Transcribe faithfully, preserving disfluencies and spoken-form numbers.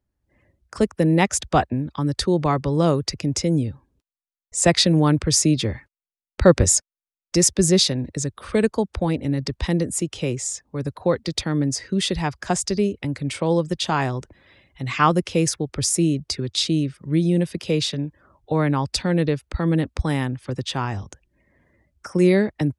Click the Next button on the toolbar below to continue. Section one Procedure. Purpose. Disposition is a critical point in a dependency case where the court determines who should have custody and control of the child and how the case will proceed to achieve reunification or an alternative permanent plan for the child. Clear and